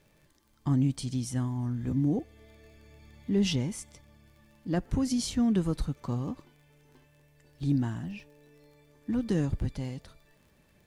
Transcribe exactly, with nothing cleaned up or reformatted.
en utilisant le mot, le geste, la position de votre corps, l'image, l'odeur peut-être,